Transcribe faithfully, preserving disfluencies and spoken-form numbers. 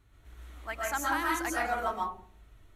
Like, sometimes I go to the mall